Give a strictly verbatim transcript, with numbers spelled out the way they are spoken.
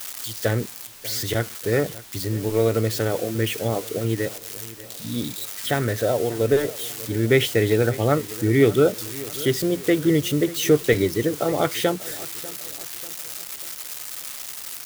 cidden sıcaktı. Bizim buraları mesela on beş, on altı, on yedi iken mesela oraları yirmi beş derecelere falan görüyordu. Kesinlikle gün içinde tişörtle gezeriz ama akşam